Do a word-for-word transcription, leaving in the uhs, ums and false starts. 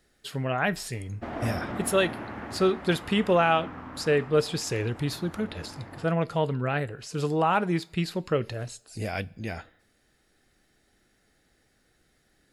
from what I've seen, yeah, it's like, so there's people out, say, let's just say they're peacefully protesting, because I don't want to call them rioters. There's a lot of these peaceful protests. Yeah, I, yeah.